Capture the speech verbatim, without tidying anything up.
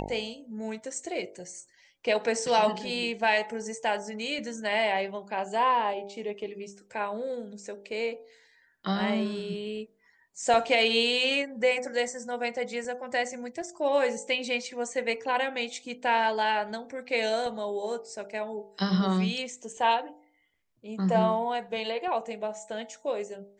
tem muitas tretas. Que é o pessoal que vai para os Estados Unidos, né? Aí vão casar e tira aquele visto K um, não sei o quê. Ah, Aí. Só que aí, dentro desses noventa dias, acontecem muitas coisas. Tem gente que você vê claramente que tá lá não porque ama o outro, só quer o, o aham, visto, sabe? aham. Então é bem legal, tem bastante coisa.